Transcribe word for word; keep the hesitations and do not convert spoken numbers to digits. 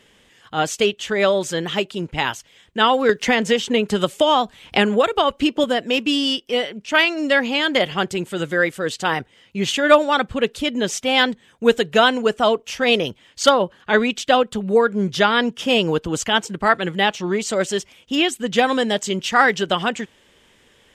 uh, state trails and hiking paths. Now we're transitioning to the fall. And what about people that may be uh, trying their hand at hunting for the very first time? You sure don't want to put a kid in a stand with a gun without training. So I reached out to Warden John King with the Wisconsin Department of Natural Resources. He is the gentleman that's in charge of the hunter